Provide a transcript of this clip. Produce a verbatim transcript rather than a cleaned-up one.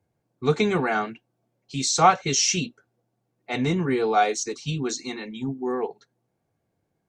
Looking around, he sought his sheep, and then realized that he was in a new world.